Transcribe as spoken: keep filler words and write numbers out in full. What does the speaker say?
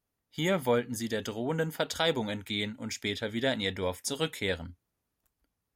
Hier wollten sie der drohenden Vertreibung entgehen und später wieder in ihr Dorf zurückkehren.